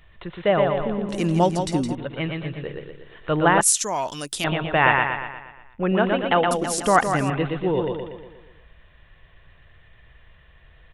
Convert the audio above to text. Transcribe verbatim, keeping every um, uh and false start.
to sell proved in multitudes of instances the last straw on the camel's back, when nothing else would start them this would.